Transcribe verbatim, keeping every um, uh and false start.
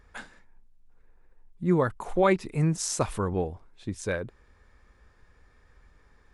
"You are quite insufferable," she said.